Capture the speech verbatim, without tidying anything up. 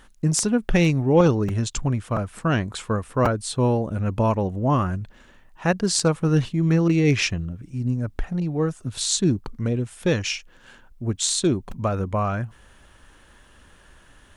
Instead of paying royally his twenty-five francs for a fried sole and a bottle of wine, had to suffer the humiliation of eating a pennyworth of soup made of fish, which soup, by the by,